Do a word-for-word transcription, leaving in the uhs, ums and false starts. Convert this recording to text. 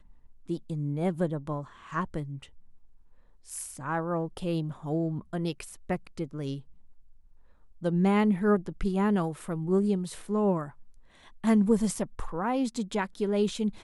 the inevitable happened. Cyril came home unexpectedly. The man heard the piano from William's floor, and with a surprised ejaculation